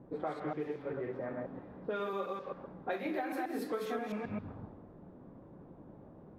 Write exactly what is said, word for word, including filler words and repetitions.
start preparing for the exam. So I didn't answer this question